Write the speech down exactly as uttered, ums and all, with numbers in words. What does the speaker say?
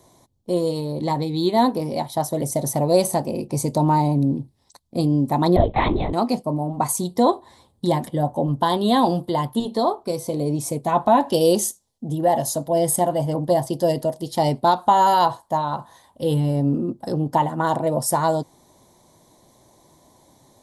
Eh, la bebida, que allá suele ser cerveza, que, que se toma en, en tamaño de caña, ¿no? Que es como un vasito, y a- lo acompaña un platito que se le dice tapa, que es diverso. Puede ser desde un pedacito de tortilla de papa hasta eh, un calamar rebozado.